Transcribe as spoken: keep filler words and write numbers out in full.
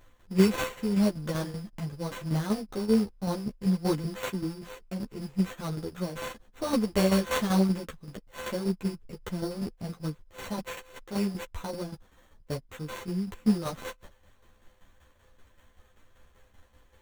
this he had done, and was now going on in wooden shoes and in his humble dress. So the bear sounded with so deep a tone, and with such strange power, that proceed he must.